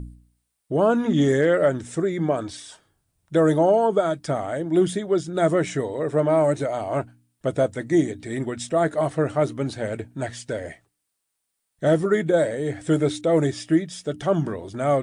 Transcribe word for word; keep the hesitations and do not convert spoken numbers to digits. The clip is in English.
One year and three months. During all that time Lucy was never sure, from hour to hour, but that the guillotine would strike off her husband's head next day. Every day through the stony streets the tumbrils now